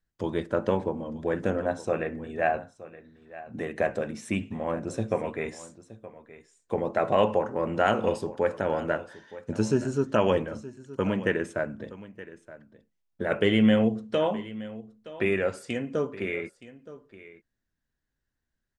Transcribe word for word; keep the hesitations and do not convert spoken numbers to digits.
porque está todo como envuelto en una solemnidad del catolicismo, entonces como que es como tapado por bondad o supuesta bondad. Entonces eso está bueno, fue muy interesante. La peli me gustó, pero siento que